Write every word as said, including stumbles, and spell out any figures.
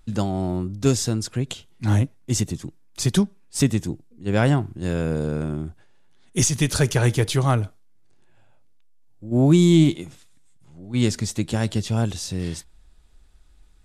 dans Dawson's Creek. Ouais. Et c'était tout. C'est tout. C'était tout. Il y avait rien. Euh... Et c'était très caricatural. Oui, oui. Est-ce que c'était caricatural ? C'est